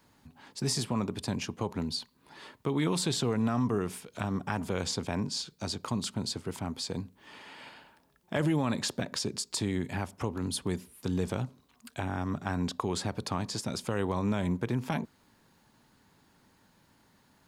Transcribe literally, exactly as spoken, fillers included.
So this is one of the potential problems. But we also saw a number of um, adverse events as a consequence of rifampicin. Everyone expects it to have problems with the liver um, and cause hepatitis. That's very well known. But in fact,